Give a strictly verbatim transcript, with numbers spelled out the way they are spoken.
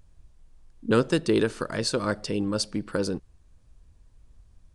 Note that data for isooctane must be present.